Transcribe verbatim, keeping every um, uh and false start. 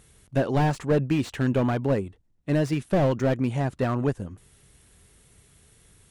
That last red beast turned on my blade, and as he fell dragged me half down with him.